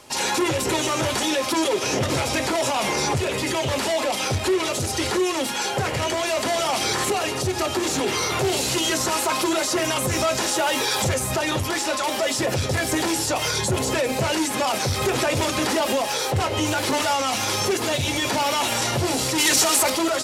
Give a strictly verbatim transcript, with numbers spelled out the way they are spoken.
Królewską mam rodzinę, którą naprawdę kocham. Wielkiego mam Boga, króla wszystkich królów. Taka moja wola, chwalić Cię, tatusiu. Póki jest szansa, która się nazywa dzisiaj. Przestań rozmyślać, oddaj się ręce mistrza. Rzuć ten talizman, deptaj mordę diabła. Padnij na kolana, wyznaj imię Pana. Póki jest szansa, która